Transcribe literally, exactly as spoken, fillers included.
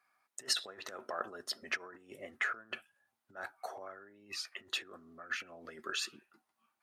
This wiped out Bartlett's majority and turned Macquarie's into a marginal Labour seat.